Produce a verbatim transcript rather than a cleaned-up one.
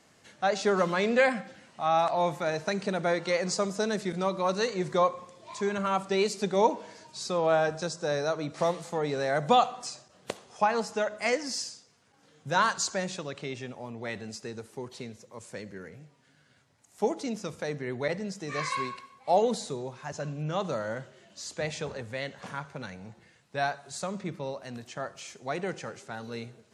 That's your reminder uh, of uh, thinking about getting something. If you've not got it, you've got two and a half days to go. So uh, just uh, that'll be prompt for you there. But whilst there is that special occasion on Wednesday, the fourteenth of February, fourteenth of February, Wednesday this week, also has another special event happening that some people in the church, wider church family,